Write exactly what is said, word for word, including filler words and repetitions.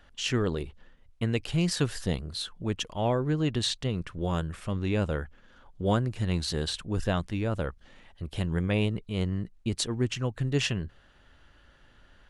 Surely, in the case of things which are really distinct one from the other, one can exist without the other, and can remain in its original condition.